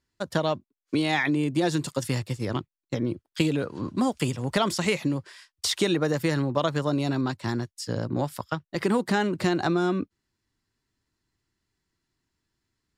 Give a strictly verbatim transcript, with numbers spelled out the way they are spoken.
ترى يعني دياز انتقد فيها كثيرا، يعني قيل ما هو قيل، هو كلام صحيح إنه التشكيل اللي بدأ فيها المباراة في ظني أنا ما كانت موفقة، لكن هو كان كان أمام